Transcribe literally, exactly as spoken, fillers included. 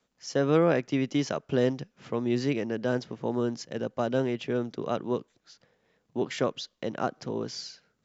several activities are planned from music and a dance performance at the Padang Atrium to artworks workshops and art tours